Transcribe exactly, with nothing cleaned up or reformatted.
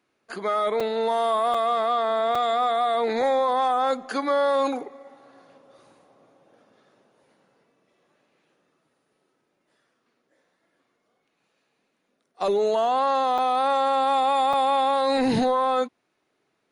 أكبر الله أكبر. الله